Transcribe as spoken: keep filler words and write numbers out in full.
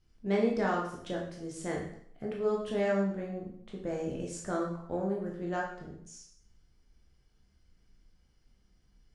Many dogs jump to the scent and will trail and bring to bay a skunk only with reluctance.